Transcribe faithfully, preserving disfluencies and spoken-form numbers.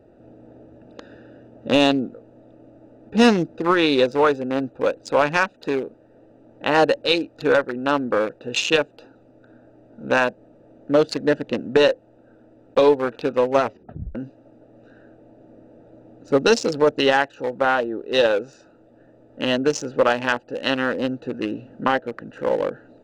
And pin three is always an input, so I have to add eight to every number to shift that most significant bit over to the left. So this is what the actual value is, and this is what I have to enter into the microcontroller.